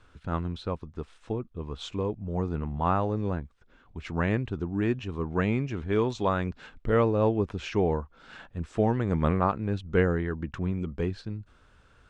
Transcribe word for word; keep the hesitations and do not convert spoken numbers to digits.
found himself at the foot of a slope more than a mile in length, which ran to the ridge of a range of hills lying parallel with the shore, and forming a monotonous barrier between the basin